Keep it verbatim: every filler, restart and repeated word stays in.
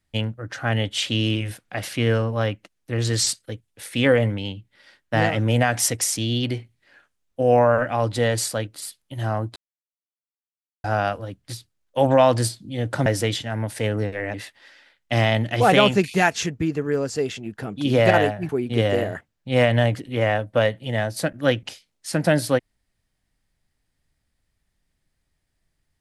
or trying to achieve, I feel like there's this like fear in me that I Yeah. may not succeed or I'll just like s- you know uh like just overall just you know realization I'm a failure. And I Well, I don't think think that should be the realization you come to. You got to yeah, before you get yeah, there. yeah, no, ex- yeah, but you know, so, like sometimes like